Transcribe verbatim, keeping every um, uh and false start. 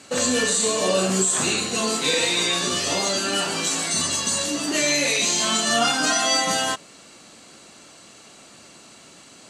Os meus olhos ficam querendo chorar. Deixa lá.